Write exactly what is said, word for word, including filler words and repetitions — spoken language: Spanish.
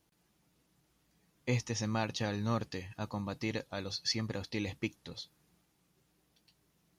Este se marcha al norte a combatir a los siempre hostiles pictos.